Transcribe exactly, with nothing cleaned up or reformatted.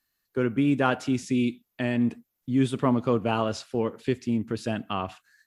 Go to B E dot T C and use the promo code VALIS for fifteen percent off.